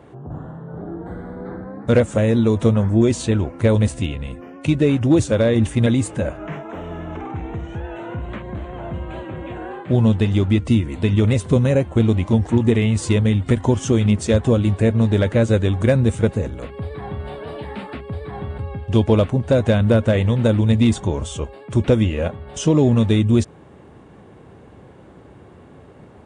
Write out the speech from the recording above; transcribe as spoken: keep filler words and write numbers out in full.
Raffaello Tono vs Luca Onestini, chi dei due sarà il finalista?. Uno degli obiettivi degli Oneston era quello di concludere insieme il percorso iniziato all'interno della casa del Grande Fratello. Dopo la puntata andata in onda lunedì scorso, tuttavia, solo uno dei due